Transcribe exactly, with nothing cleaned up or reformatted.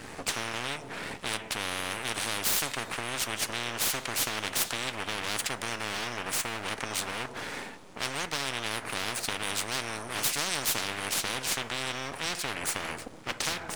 Okay, it, uh, it has super cruise, which means supersonic speed with no afterburner on with a full weapons load. And we're buying an aircraft that, as one Australian senator said, should be an A thirty-five, a T A C